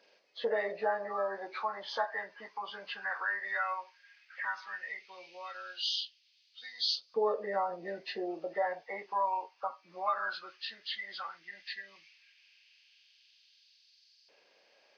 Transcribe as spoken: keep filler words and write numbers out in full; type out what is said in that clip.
Today, January the twenty-second, People's Internet Radio, Catherine April Waters. Please support me on YouTube. Again, April Waters with two T's on YouTube.